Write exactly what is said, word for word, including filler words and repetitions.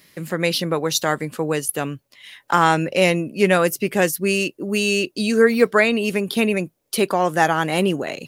information, but we're starving for wisdom. Um, and, you know, it's because we, we, your, your brain even can't even take all of that on anyway.